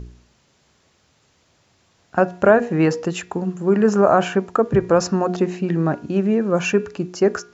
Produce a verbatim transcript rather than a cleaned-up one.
отправь весточку вылезла ошибка при просмотре фильма иви в ошибке текст